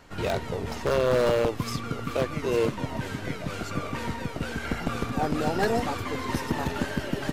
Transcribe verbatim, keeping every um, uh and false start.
Yakon clubs, perfected.